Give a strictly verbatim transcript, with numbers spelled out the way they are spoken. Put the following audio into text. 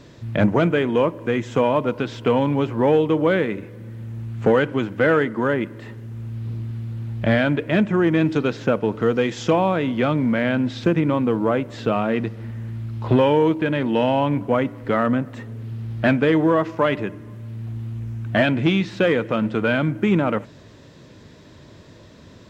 And when they looked, they saw that the stone was rolled away, for it was very great. And entering into the sepulchre, they saw a young man sitting on the right side, clothed in a long white garment, and they were affrighted. And he saith unto them, Be not afraid.